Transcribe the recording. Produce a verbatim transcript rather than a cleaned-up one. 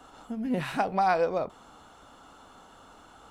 มันยากมากเลยแบบ